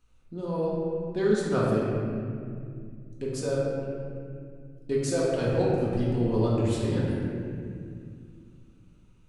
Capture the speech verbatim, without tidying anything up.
No, there's nothing. Except, except I hope the people will understand it.